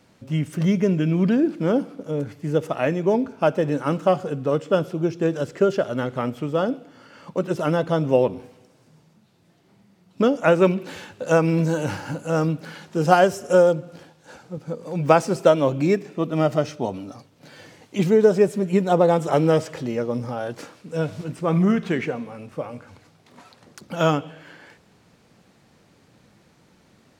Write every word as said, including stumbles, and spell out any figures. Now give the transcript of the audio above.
Die Fliegende Nudel, ne, dieser Vereinigung, hat ja den Antrag in Deutschland zugestellt, als Kirche anerkannt zu sein und ist anerkannt worden. Ne? Also, ähm, ähm, das heißt, äh, um was es dann noch geht, wird immer verschwommener. Ich will das jetzt mit Ihnen aber ganz anders klären halt, äh, und zwar mythisch am Anfang. Äh,